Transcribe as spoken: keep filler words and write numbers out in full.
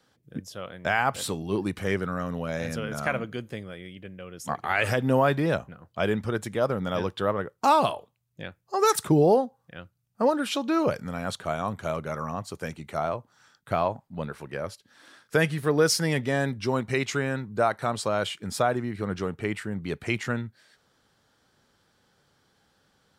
And so and absolutely paving her own way. And so and, it's um, kind of a good thing that you, you didn't notice. Like, I had no idea. No, I didn't put it together. And then yeah. I looked her up and I go, oh, yeah. Oh, that's cool. Yeah. I wonder if she'll do it. And then I asked Kyle, and Kyle got her on. So thank you, Kyle. Kyle, wonderful guest. Thank you for listening. Again, join patreon.com slash inside of you if you want to join Patreon, be a patron.